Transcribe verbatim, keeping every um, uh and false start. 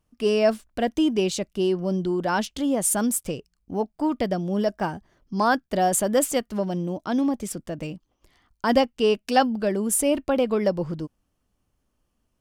KF ಪ್ರತಿ ದೇಶಕ್ಕೆ ಒಂದು ರಾಷ್ಟ್ರೀಯ ಸಂಸ್ಥೆ/ಒಕ್ಕೂಟದ ಮೂಲಕ ಮಾತ್ರ ಸದಸ್ಯತ್ವವನ್ನು ಅನುಮತಿಸುತ್ತದೆ; ಅದಕ್ಕೆ ಕ್ಲಬ್‌ಗಳು ಸೇರ್ಪಡೆಗೊಳ್ಳಬಹುದು.